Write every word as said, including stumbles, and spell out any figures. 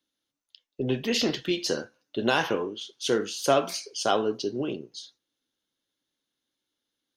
In addition to pizza, Donato's serves subs, salads, and wings.